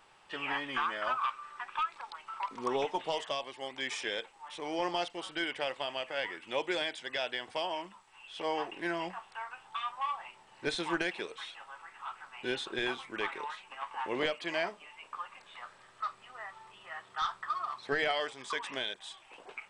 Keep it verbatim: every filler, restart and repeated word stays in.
Send me an email. The local post office won't do shit. So what am I supposed to do to try to find my package? Nobody will answer the goddamn phone. So, you know, this is ridiculous. This is ridiculous. What are we up to now? Three hours and six minutes.